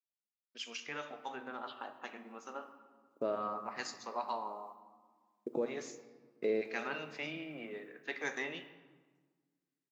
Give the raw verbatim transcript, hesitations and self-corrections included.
مش مشكله في مقابل ان انا الحق الحاجه دي مثلا. فبحسه بصراحه كويس. إيه كمان في فكره تاني،